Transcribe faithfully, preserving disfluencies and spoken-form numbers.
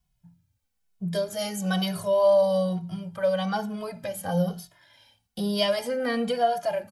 Entonces manejo mm, programas muy pesados y a veces me han llegado hasta